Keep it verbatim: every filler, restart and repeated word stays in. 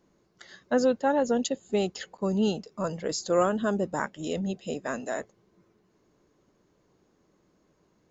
و زودتر از آنچه فکر کنید آن رستوران هم به بقیه میپیوندد.